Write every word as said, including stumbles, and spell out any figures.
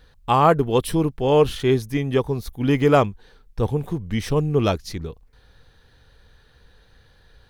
আট বছর পর শেষ দিন যখন স্কুলে গেলাম তখন খুব বিষণ্ণ লাগছিল।